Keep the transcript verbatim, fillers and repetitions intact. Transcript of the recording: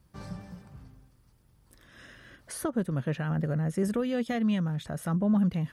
صبحتون بخیر شنوندگان عزیز. رویا کریمی مشت هستم با مهمترین